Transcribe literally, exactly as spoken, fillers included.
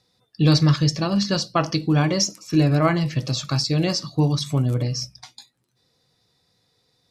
Los magistrados y los particulares celebraban en ciertas ocasiones juegos fúnebres.